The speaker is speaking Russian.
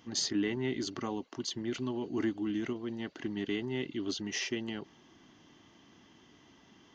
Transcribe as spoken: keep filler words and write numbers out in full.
Население избрало путь мирного урегулирования, примирения и возмещения ущерба.